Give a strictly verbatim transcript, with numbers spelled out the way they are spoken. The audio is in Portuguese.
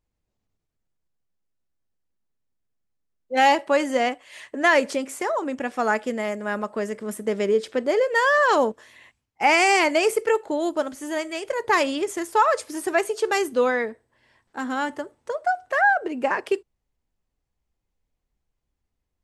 É, pois é. Não, e tinha que ser homem pra falar que, né, não é uma coisa que você deveria, tipo, é dele, não. É, nem se preocupa, não precisa nem, nem tratar isso, é só, tipo, você vai sentir mais dor. Aham, então, então, então tá, brigar, que